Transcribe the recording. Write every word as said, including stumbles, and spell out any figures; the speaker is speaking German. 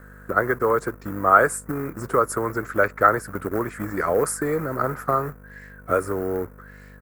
angedeutet, die meisten Situationen sind vielleicht gar nicht so bedrohlich, wie sie aussehen am Anfang. Also